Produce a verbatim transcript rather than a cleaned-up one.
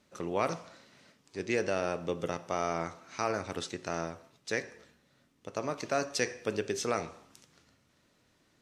keluar. Jadi ada beberapa hal yang harus kita cek. Pertama, kita cek penjepit selang.